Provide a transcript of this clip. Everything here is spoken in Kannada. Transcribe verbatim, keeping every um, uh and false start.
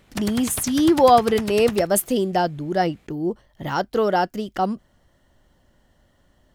ನೀ ಸಿ.ಇ.ಒ. ಅವ್ರನ್ನೇ ವ್ಯವಸ್ಥೆಯಿಂದ ದೂರ ಇಟ್ಟು ರಾತ್ರೋರಾತ್ರಿ ಕಂ